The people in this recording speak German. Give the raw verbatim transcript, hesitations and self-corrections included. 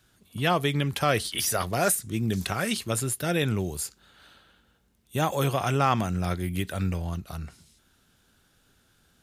Ja, wegen dem Teich. Ich sag, was? Wegen dem Teich? Was ist da denn los? Ja, eure Alarmanlage geht andauernd an.